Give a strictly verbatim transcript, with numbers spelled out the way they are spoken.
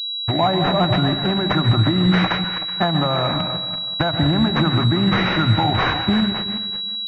Life unto the image of the beast, and the, that the image of the beast should both speak